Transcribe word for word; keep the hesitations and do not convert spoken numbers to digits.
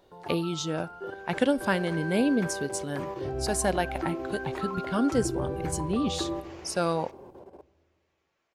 Asia. I couldn't find any name in Switzerland, so I said like I could I could become this one. It's a niche. So